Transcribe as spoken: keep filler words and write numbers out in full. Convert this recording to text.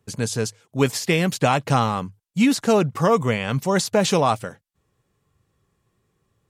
businesses with Stamps dot com. Use code PROGRAM for a special offer.